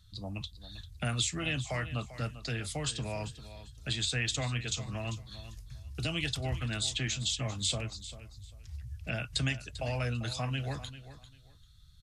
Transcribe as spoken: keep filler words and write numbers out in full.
at the moment. And it's really important that, that uh, first of all, as you say, Stormont gets up and running, but then we get to work on the institutions north and south uh, to make the all-island economy work.